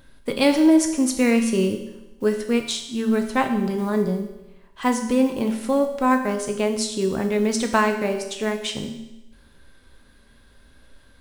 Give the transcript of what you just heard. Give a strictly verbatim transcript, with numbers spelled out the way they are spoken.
The infamous conspiracy with which you were threatened in London has been in full progress against you under Mister Bygrave's direction.